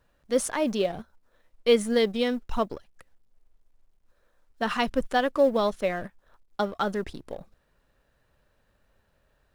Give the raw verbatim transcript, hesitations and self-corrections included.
This idea is le bien public, the hypothetical welfare of other people.